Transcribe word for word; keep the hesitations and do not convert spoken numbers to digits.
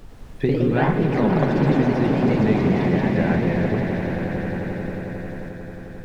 Februari kan achtentwintig, negenentwintig dagen hebben.